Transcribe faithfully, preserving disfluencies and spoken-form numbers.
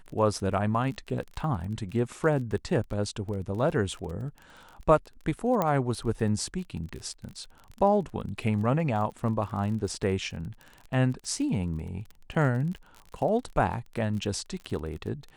was that I might get time to give Fred the tip as to where the letters were, but before I was within speaking distance, Baldwin came running out from behind the station, and, seeing me, turned, called back, and gesticulated